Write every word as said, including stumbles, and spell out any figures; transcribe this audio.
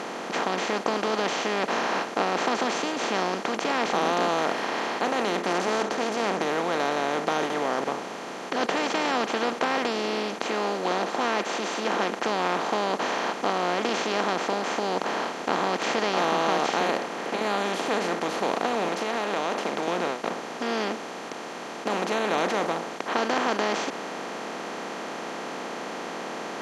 城市更多的是呃放松心情、度假什么的。啊，哎，那你比如说推荐别人未来来巴黎玩吗？那推荐呀，我觉得巴黎就文化气息很重，然后呃历史也很丰富，然后吃的也很好吃。啊，哎，听上去确实不错。哎，我们今天还聊了挺多的。嗯。那我们今天就聊到这儿吧。好的，好的。